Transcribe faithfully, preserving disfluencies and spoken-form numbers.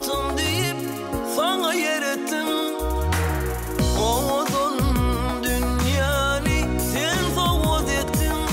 deyip sana yer ettim. Oğuzun dünyani sen zavod ettin.